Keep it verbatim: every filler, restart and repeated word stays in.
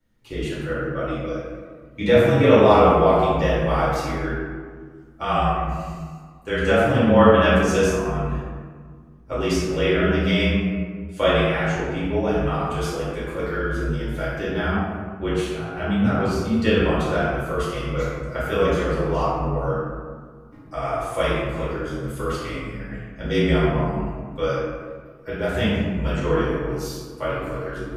for everybody, but you definitely get a lot of Walking Dead vibes here. Um, there's definitely more of an emphasis on, at least later in the game, fighting actual people and not just like the clickers and the infected now, which, I mean, that was, you did a bunch of that in the first game, but I feel like there was a lot more uh, fighting clickers in the first game here. And maybe I'm wrong, but I think majority of it was fighting clickers.